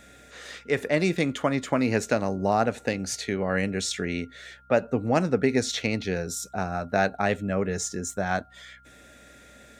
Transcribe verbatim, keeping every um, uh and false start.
If anything, twenty twenty has done a lot of things to our industry, but the one of the biggest changes uh, that I've noticed is that